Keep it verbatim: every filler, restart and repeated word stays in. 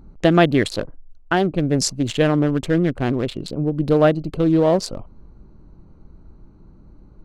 Then, my dear sir, I am convinced that these gentlemen return your kind wishes, and will be delighted to kill you also.